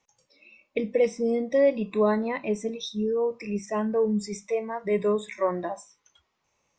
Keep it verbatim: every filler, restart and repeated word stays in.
El presidente de Lituania es elegido utilizando un sistema de dos rondas.